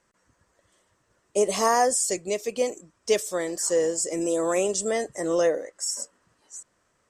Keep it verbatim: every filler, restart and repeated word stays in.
It has significant differences in the arrangement and lyrics.